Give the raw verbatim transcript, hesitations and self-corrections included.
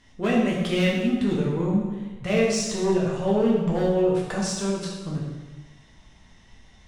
When they came into the room, there stood a whole bowl of custard on the